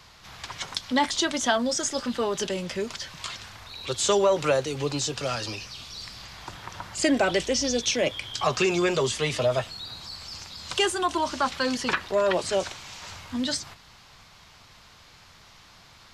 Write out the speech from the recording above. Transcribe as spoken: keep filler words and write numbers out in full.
Next you'll be telling us it's looking forward to being cooked. But it's so well bred, it wouldn't surprise me. Sinbad, if this is a trick... I'll clean your windows free forever. Give us another look at that photo. Why, what's up? I'm just...